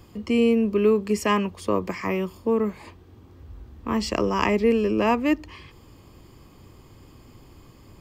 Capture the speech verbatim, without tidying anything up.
دين بلوغ جسان كصوب حي خروح ما شاء الله I really love it